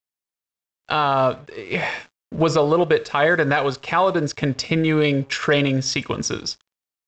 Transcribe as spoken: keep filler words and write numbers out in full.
uh, was a little bit tired, and that was Kaladin's continuing training sequences.